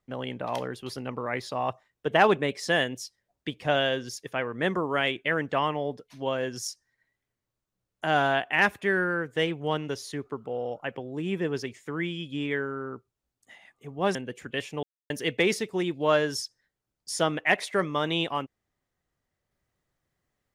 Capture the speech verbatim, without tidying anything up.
million dollars was the number I saw. But that would make sense because if I remember right, Aaron Donald was uh, after they won the Super Bowl, I believe it was a three-year, it wasn't the traditional, it basically was some extra money on